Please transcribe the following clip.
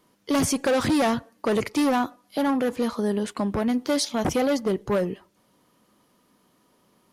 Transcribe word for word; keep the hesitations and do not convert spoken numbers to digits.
La psicología colectiva era un reflejo de los componentes raciales del pueblo.